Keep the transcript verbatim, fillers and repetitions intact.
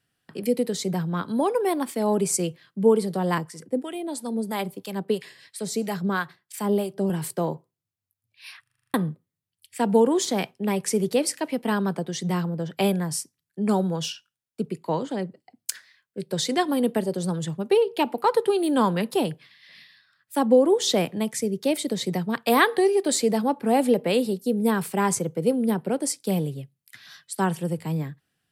Διότι το Σύνταγμα μόνο με αναθεώρηση μπορείς να το αλλάξεις. Δεν μπορεί ένας νόμος να έρθει και να πει στο Σύνταγμα θα λέει τώρα αυτό. Αν θα μπορούσε να εξειδικεύσει κάποια πράγματα του Συντάγματος ένας νόμος τυπικός, το Σύνταγμα είναι υπέρτατος νόμος έχουμε πει και από κάτω του είναι οι νόμοι, οκ. Okay. Θα μπορούσε να εξειδικεύσει το Σύνταγμα εάν το ίδιο το Σύνταγμα προέβλεπε, είχε εκεί μια φράση ρε παιδί μου, μια πρόταση και έλεγε στο άρθρο δεκαεννιά.